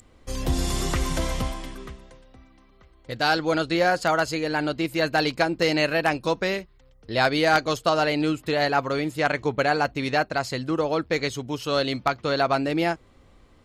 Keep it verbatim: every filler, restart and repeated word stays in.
¿Qué tal? Buenos días. Ahora siguen las noticias de Alicante en Herrera en COPE. Le había costado a la industria de la provincia recuperar la actividad tras el duro golpe que supuso el impacto de la pandemia.